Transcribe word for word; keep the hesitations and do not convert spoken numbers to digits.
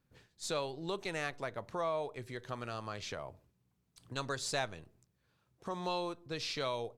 So look and act like a pro if you're coming on my show. Number seven, promote the show